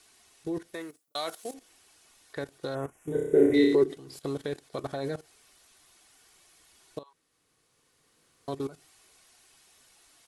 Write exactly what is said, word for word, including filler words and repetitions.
بورتنج عارفه، كانت آه، دي برضه من السنة اللي فاتت ولا حاجة. طب أقول لك